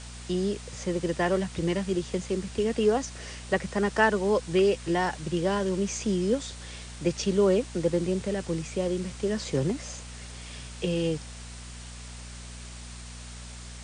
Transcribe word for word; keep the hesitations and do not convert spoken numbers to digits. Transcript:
y se decretaron las primeras diligencias investigativas, las que están a cargo de la Brigada de Homicidios de Chiloé, dependiente de la Policía de Investigaciones. Eh,